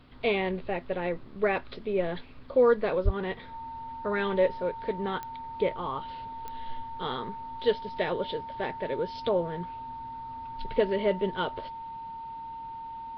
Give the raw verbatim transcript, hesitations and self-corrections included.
and the fact that I wrapped the uh, cord that was on it around it so it could not get off, um, just establishes the fact that it was stolen, because it had been up